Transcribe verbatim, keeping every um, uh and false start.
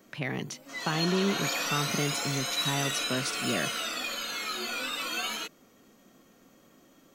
Parent, finding your confidence in your child's first year.